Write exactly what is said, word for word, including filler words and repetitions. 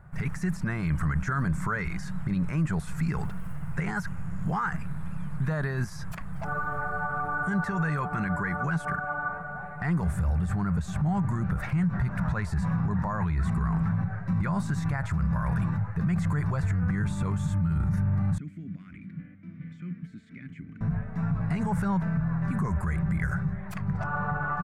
takes its name from a German phrase meaning Angels Field. They ask why. That is, until they open a Great Western. Anglefeld is one of a small group of hand-picked places where barley is grown. The all-Saskatchewan barley that makes Great Western beer so smooth, so full-bodied, so Saskatchewan. Anglefeld, you grow great beer.